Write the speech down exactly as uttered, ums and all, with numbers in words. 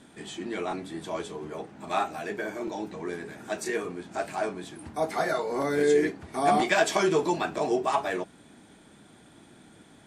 選就諗住再做肉係嘛？嗱，你俾香港島你哋阿姐去唔去？阿太去唔去選？阿太又去。咁而家係吹到公民黨好巴閉咯。